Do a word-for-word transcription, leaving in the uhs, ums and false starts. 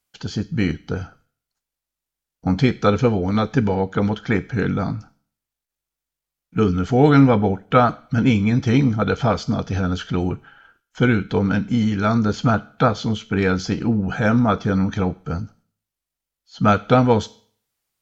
efter sitt byte. Hon tittade förvånat tillbaka mot klipphyllan. Lunnefågeln var borta, men ingenting hade fastnat i hennes klor, förutom en ilande smärta som spred sig ohämmat genom kroppen. Smärtan var